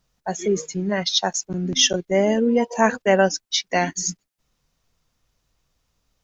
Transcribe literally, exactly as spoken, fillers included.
پسه سینه‌اش چسبانده شده روی تخت دراز کشیده است.